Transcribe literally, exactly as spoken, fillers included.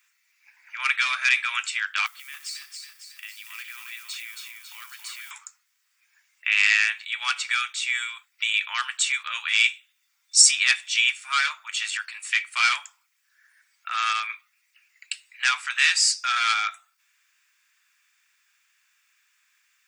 You want to go ahead and go into your documents, and you want to go into ARMA two, and you want to go to the ARMA two oh eight C F G file, which is your config file. Um, now for this, uh,